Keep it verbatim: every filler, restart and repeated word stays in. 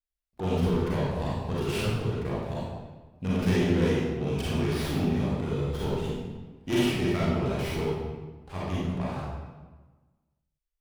工作的状况或者生活的状况。那么这一类我们称为素描的作品，也许对梵谷来说，他并不把